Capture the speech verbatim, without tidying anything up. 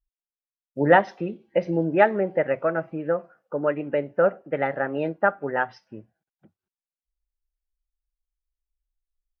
Pulaski es mundialmente reconocido como el inventor de la herramienta Pulaski.